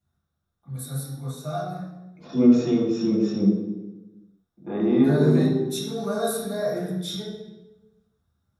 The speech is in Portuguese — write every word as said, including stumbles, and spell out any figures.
Começar a se coçar, né? Sim, sim, sim, sim. Daí, Cara, ele tinha um lance, né? Ele tinha.